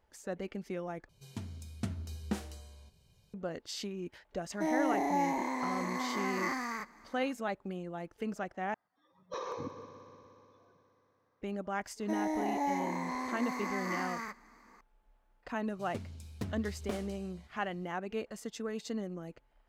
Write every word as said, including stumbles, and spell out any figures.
so that they can feel like, but she does her hair like me. Um, she plays like me, like things like that. Being a Black student athlete and kind of figuring out, kind of like understanding how to navigate a situation and like